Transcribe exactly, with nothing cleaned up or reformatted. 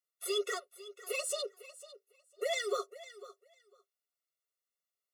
進化前進ブーンを